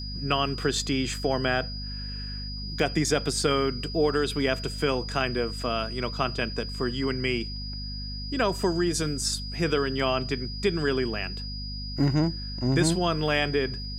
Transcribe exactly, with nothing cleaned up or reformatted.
non-prestige format. Got these episode orders we have to fill, kind of, uh, you know, content that for you and me, you know, for reasons hither and yon, didn't didn't really land. Mm-hmm. Mm-hmm. This one landed